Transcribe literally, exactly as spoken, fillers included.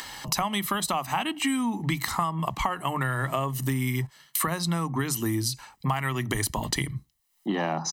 Tell me, first off, how did you become a part owner of the Fresno Grizzlies minor league baseball team? Yeah,